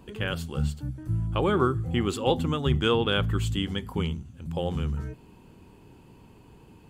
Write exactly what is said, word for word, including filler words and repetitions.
the cast list. However, he was ultimately billed after Steve McQueen and Paul Newman.